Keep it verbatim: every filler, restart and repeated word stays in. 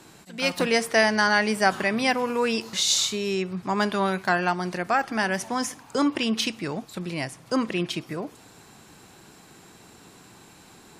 Subiectul este în analiza premierului și în momentul în care l-am întrebat mi-a răspuns în principiu, subliniez, în principiu,